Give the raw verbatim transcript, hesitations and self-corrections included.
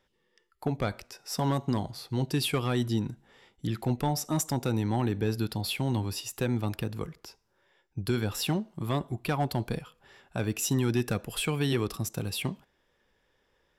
Compact, sans maintenance, monté sur ride-in, il compense instantanément les baisses de tension dans vos systèmes vingt-quatre volts. Deux versions, vingt ou quarante ampères, avec signaux d'état pour surveiller votre installation,